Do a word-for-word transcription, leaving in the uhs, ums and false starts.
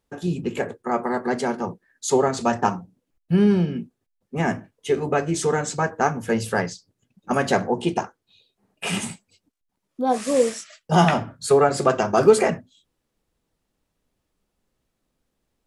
lagi dekat para pelajar tau. Seorang sebatang. Hmm, ya, cikgu bagi seorang sebatang french fries. Ha, macam, okey tak? Bagus. Ha, seorang sebatang. Bagus kan?